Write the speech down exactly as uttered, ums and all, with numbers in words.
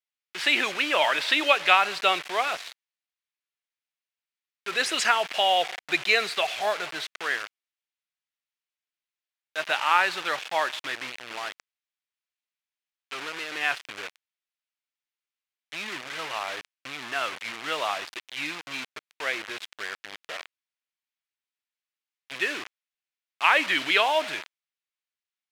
to see who we are, to see what God has done for us. So this is how Paul begins the heart of this prayer. That the eyes of their hearts may be enlightened. So let me, let me ask you this. Do you realize, do you know, do you realize that you need to pray this prayer for yourself? You do. I do. We all do.